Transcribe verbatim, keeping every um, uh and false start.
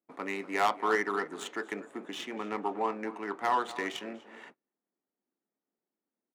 Company, the operator of the stricken Fukushima number one nuclear power station,